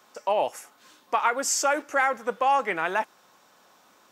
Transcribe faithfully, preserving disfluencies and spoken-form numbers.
off. But I was so proud of the bargain, I left